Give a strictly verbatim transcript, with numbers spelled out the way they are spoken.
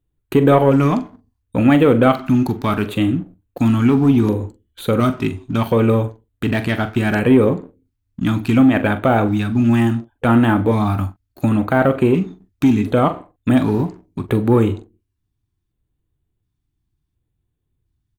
Ki doko lowo ongweco odok tung kupoto ceng kun olubo yo coroti doko lowo pi dakika pyera aryo nyo kilomita apar wiye abongwen tone aboro kun okato ki pilitok me o otoboi.